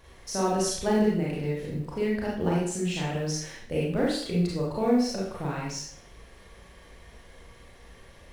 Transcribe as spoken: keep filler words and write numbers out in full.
saw the splendid negative in clear-cut lights and shadows, they burst into a chorus of cries.